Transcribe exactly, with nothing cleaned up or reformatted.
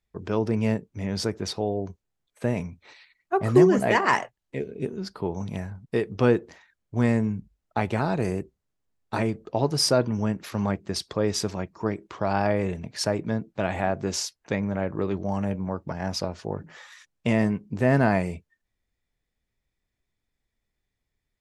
were building it. I mean, it was like this whole thing. How and cool is I, that? It, it was cool. Yeah. It, but when I got it, I all of a sudden went from like this place of like great pride and excitement that I had this thing that I'd really wanted and worked my ass off for. And then I